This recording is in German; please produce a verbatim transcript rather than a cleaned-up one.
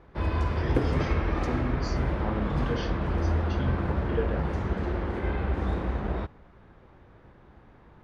Griechen haben unterschiedliche Perspektiven auf jeder der